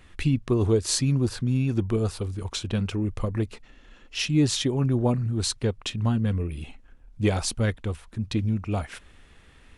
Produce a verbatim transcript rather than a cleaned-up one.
people who had seen with me the birth of the Occidental Republic, she is the only one who has kept in my memory the aspect of continued life.